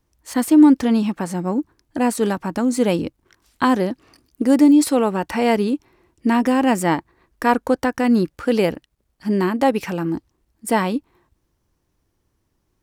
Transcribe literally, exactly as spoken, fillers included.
सासे मन्थ्रिनि हेफाजाबाव राजउलाफादाव जिरायो आरो गोदोनि सल'बाथायारि नागा राजा कारक'टाकानि फोलेर होनना दाबि खालामो, जाय